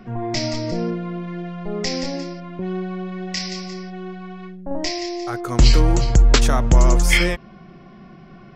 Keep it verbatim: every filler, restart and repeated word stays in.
I come through, chop off sick.